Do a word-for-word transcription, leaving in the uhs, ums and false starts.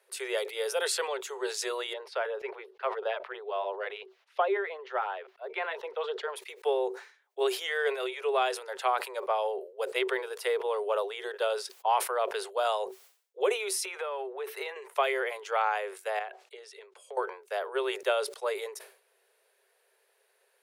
to the ideas that are similar to resilience. I think we've covered that pretty well already. Fire and drive. Again, I think those are terms people will hear and they'll utilize when they're talking about what they bring to the table or what a leader does offer up as well. What do you see, though, within fire and drive that is important, that really does play into